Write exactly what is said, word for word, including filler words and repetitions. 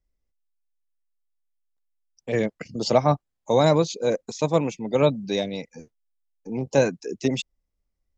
إيه، بصراحة هو أنا بص، آه، السفر مش مجرد يعني إن أنت ت- تمشي